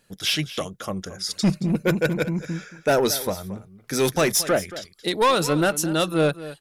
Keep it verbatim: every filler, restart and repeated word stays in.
with the sheepdog contest. That was fun because it was played straight. It was, and that's another